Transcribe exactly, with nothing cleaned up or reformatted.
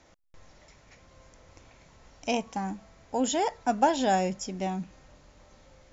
это уже обожаю тебя